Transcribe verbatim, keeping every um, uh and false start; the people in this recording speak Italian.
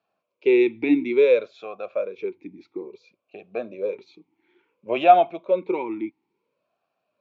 che è ben diverso da fare certi discorsi, che è ben diverso. Vogliamo più controlli?